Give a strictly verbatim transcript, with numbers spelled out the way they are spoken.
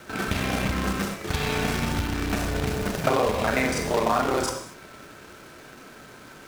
Hello, my name is Orlando.